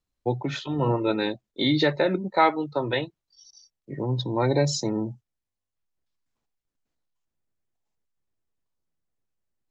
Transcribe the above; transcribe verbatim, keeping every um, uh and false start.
vou acostumando, né? E já até brincavam também, juntos, uma gracinha.